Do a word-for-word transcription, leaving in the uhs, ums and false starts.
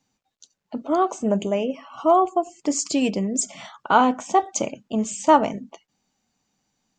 Approximately half of the students are accepted in seventh.